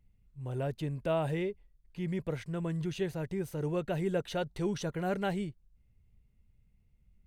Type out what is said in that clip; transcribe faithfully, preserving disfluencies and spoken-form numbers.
मला चिंता आहे की मी प्रश्नमंजुषेसाठी सर्व काही लक्षात ठेवू शकणार नाही.